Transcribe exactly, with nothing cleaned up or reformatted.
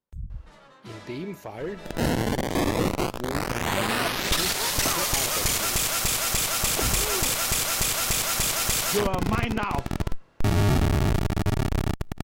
In dem Fall You are mine now!